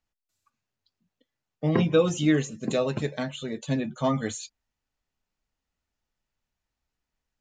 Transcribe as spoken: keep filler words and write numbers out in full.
Only those years that the delegate actually attended Congress